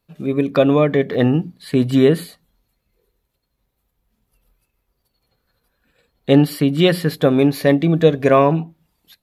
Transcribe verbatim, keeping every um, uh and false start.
we will convert it in C G S. In C G S system, in centimeter gram